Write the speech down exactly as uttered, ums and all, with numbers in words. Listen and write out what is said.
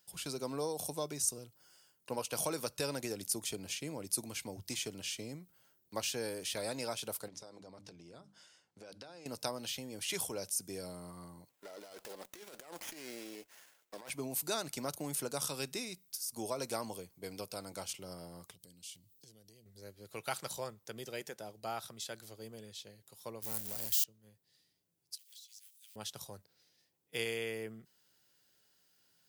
שזה גם לא חובה בישראל. כלומר, שאתה יכול לוותר נגיד על ייצוג של נשים, או על ייצוג משמעותי של נשים, מה ש... שהיה נראה שדווקא נמצא במגמת עלייה, ועדיין אותם אנשים ימשיכו להצביע לאלטרנטיבה, גם כשהיא ממש במופגן, כמעט כמו מפלגה חרדית, סגורה לגמרי בעמדות ההנהגה שלה כלפי נשים. זה מדהים, זה כל כך נכון. תמיד ראית את הארבעה, חמישה גברים האלה, שכחול לבן לא היה שום... ממש נכון.